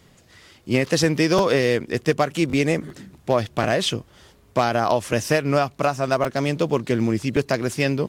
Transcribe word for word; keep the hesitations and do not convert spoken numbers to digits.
Y en este sentido, eh, este parking viene pues para eso, para ofrecer nuevas plazas de aparcamiento, porque el municipio está creciendo